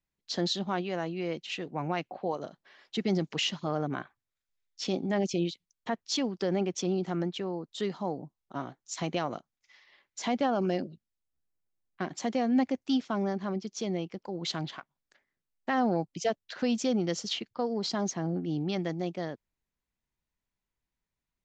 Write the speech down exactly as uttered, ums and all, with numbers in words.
城市化越来越就是往外扩了，就变成不适合了嘛。监那个监狱，他旧的那个监狱，他们就最后啊拆掉了，拆掉了没有啊？拆掉了那个地方呢，他们就建了一个购物商场。但我比较推荐你的是去购物商场里面的那个